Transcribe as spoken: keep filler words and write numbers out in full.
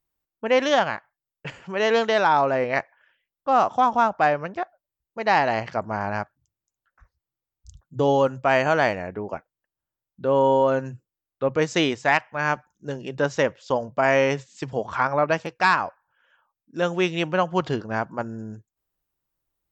ไม่ได้เรื่องอะ ไม่ได้เรื่องได้ราว อะไรอย่างเงี้ย ก็ขว้าง ๆ ไป มันก็ไม่ได้อะไรกลับมานะครับ โดนไปเท่าไรเนี่ย ดูก่อน โดน โดนไป สี่ แซ็กนะครับ หนึ่ง intercept ส่งไป สิบหก ครั้ง รับได้แค่ เก้า เรื่องวิ่งนี่ไม่ต้องพูดถึงนะครับ มัน